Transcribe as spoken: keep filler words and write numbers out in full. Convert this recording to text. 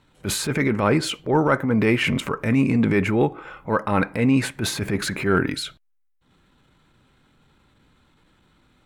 specific advice or recommendations for any individual or on any specific securities.